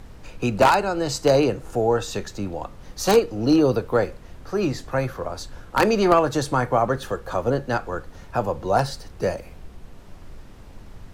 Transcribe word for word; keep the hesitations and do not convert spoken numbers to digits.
He died on this day in four sixty-one. Saint Leo the Great, please pray for us. I'm meteorologist Mike Roberts for Covenant Network. Have a blessed day.